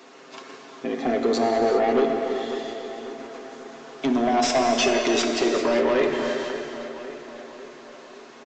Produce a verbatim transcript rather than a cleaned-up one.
And it kind of goes all the way around it. And the last final check is we take a bright light.